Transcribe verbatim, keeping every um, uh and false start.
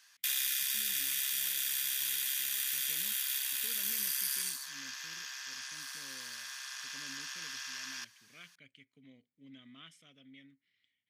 Es como una mezcla de cosas que, que, que hacemos, pero también existen en el sur, por ejemplo, se come mucho lo que se llama la churrasca, que es como una masa también